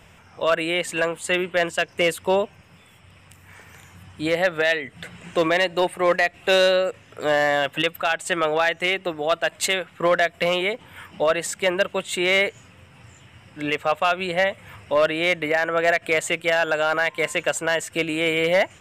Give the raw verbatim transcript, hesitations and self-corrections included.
और ये स्लंग से भी पहन सकते हैं इसको। ये है बेल्ट। तो मैंने दो प्रोडक्ट फ्लिपकार्ट से मंगवाए थे, तो बहुत अच्छे प्रोडक्ट हैं ये। और इसके अंदर कुछ ये लिफाफा भी है, और ये डिज़ाइन वगैरह कैसे क्या लगाना है, कैसे कसना है, इसके लिए ये है।